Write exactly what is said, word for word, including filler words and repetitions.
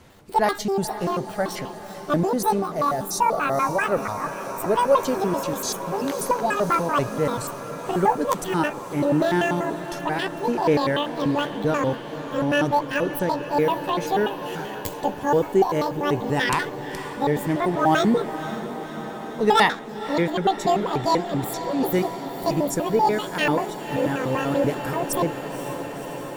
That's used in compression. I'm using a uh, water bottle. What I want you to do is just squeeze the water bottle like this, put it over the top, and now trap the air and let go. Allow the outside air pressure to pull the air like that. There's number one. Look at that. There's number two. Again, I'm squeezing, getting some of the air out, and now allowing the outside